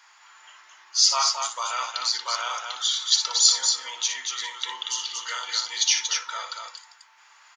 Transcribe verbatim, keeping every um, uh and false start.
Sacos baratos e baratos estão sendo vendidos em todos os lugares neste mercado.